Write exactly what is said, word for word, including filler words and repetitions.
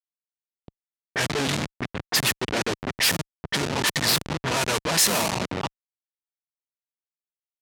Er bewegt sich mit einer Wechselwirkung auf die Suche nach einem Wasserhammer.